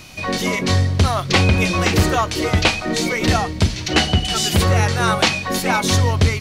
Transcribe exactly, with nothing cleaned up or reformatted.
Yeah, uh, get laced up, kid. Straight up. I'm the Staten Island, South Shore, baby.